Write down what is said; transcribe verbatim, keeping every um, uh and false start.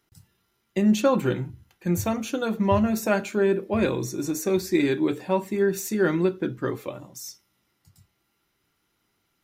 In children, consumption of monosaturated oils is associated with healthier serum lipid profiles.